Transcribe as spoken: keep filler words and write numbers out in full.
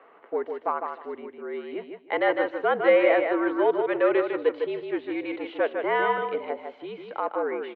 reports Fox forty-three. And as of Sunday, as the result of a notice from the Teamsters Union to shut down, it has ceased operation.